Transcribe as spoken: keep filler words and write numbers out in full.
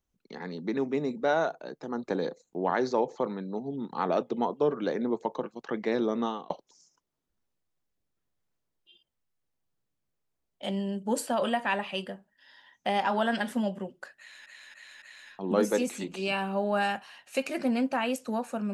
يعني بيني وبينك بقى تمن تلاف، وعايز اوفر منهم على قد ما اقدر، لان بفكر الفتره الجايه اللي انا اخطب. ان بص هقول لك على حاجه. آه، اولا الف مبروك. الله بص يا يبارك سيدي، فيكي. هو فكره ان انت عايز توفر